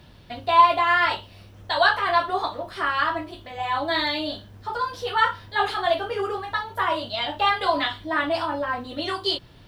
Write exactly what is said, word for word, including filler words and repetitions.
มันแก้ได้แต่ว่าการรับรู้ของลูกค้ามันผิดไปแล้วไงเขาก็ต้องคิดว่าเราทำอะไรก็ไม่รู้ดูไม่ตั้งใจอย่างเงี้ยแล้วแก้มดูนะร้านในออนไลน์มีไม่รู้กี่